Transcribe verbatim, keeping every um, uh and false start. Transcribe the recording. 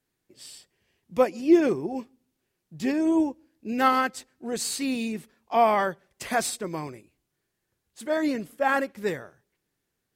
But you do not receive our testimony. It's very emphatic there.